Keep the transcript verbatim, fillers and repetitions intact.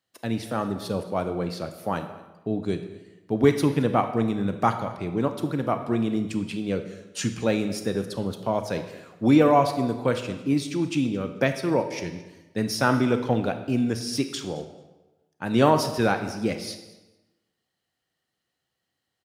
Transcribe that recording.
and he's found himself by the wayside. Fine, all good. But we're talking about bringing in a backup here. We're not talking about bringing in Jorginho to play instead of Thomas Partey. We are asking the question, is Jorginho a better option than Sambi Lokonga in the six role? And the answer to that is yes.